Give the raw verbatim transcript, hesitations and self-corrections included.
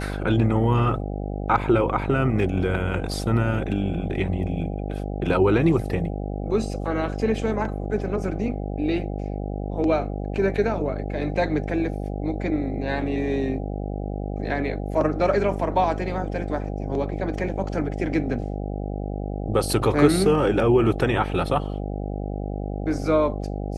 قال لي ان هو احلى واحلى من ال- السنه ال... يعني ال- الاولاني والتاني. بص انا هختلف شويه معاك في وجهه النظر دي. ليه؟ هو كده كده هو كانتاج متكلف، ممكن يعني يعني فر... ده اضرب في اربعه تاني واحد وتالت واحد، هو كده كده متكلف اكتر بكتير جدا. بس فاهمني؟ كقصه الاول والتاني احلى، صح؟ بالظبط.